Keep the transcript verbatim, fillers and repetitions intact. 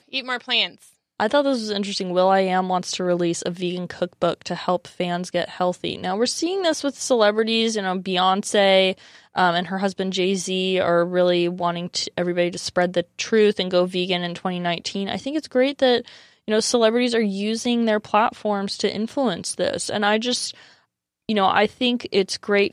Eat more plants. I thought this was interesting. will.i.am wants to release a vegan cookbook to help fans get healthy. Now, we're seeing this with celebrities. You know, Beyonce um, and her husband Jay-Z are really wanting to, everybody to spread the truth and go vegan in twenty nineteen. I think it's great that, you know, celebrities are using their platforms to influence this. And I just, you know, I think it's great